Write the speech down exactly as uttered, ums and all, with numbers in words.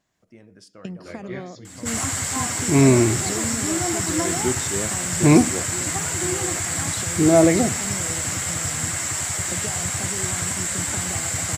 at the end of the story. Incredible. Hmm. Hmm. Nah, lagi.